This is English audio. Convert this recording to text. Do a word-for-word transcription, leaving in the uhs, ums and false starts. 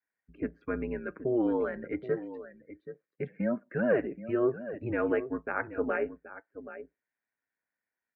kids swimming in the pool, and it just, it just, it feels good. It feels, you know, like we're back to life, back to life.